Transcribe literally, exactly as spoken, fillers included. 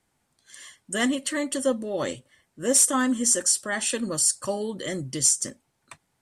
Then he turned to the boy; this time his expression was cold and distant.